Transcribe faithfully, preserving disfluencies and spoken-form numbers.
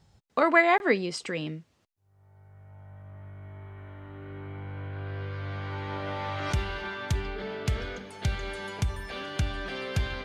or wherever you stream.